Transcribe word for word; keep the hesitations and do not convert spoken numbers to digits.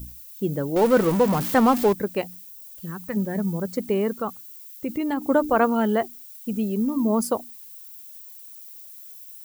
இந்த ஓவர் ரொம்ப மட்டமா போட்டிருக்கேன். கேப்டன் வேற முறைச்சிட்டே இருக்கான். திட்டினா கூட பரவாயில்ல, இது இன்னும் மோசம்.